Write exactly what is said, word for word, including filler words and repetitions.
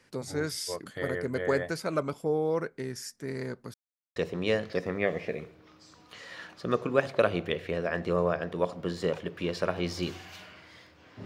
Uf, Entonces, para okey, que me okey. cuentes a lo mejor, este, pues ثلاثمية ثلاثمية وعشرين. ثم كل واحد كراه يبيع في هذا عندي وهو عنده وقت بزاف البياس راه يزيد.